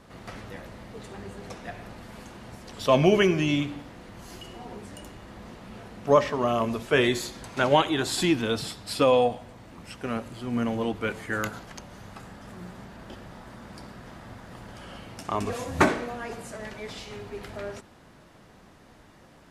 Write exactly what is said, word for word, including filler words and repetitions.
There. Which one is it? Yeah. So I'm moving the brush around the face, and I want you to see this, so I'm just going to zoom in a little bit here. On the, the lights are an issue because